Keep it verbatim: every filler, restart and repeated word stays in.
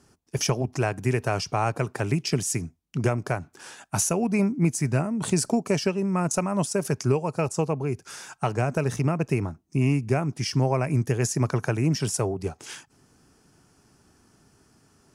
אפשרות להגדיל את ההשפעה הכלכלית של סין, גם כאן. הסעודים מצידם חיזקו קשר עם מעצמה נוספת, לא רק ארצות הברית. הרגעת הלחימה בתימן, היא גם תשמור על האינטרסים הכלכליים של סעודיה.